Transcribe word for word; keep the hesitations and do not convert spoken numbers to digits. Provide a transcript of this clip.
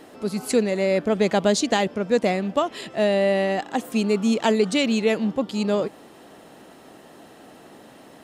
Posiziona le proprie capacità e il proprio tempo eh, al fine di alleggerire un pochino